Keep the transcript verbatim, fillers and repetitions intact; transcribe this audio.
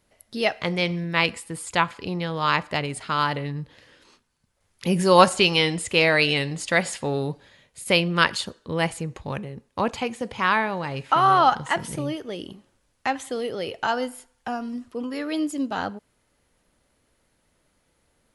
Yep. And then makes the stuff in your life that is hard and exhausting and scary and stressful seem much less important, or takes the power away from oh, it. Oh, absolutely. Absolutely. I was, um, when we were in Zimbabwe,